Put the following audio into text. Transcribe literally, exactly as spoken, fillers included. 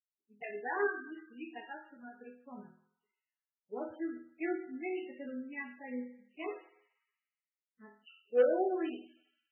И тогда мы шли кататься на аттракционах. В общем, те воспоминания, которые у меня остались сейчас, от школы,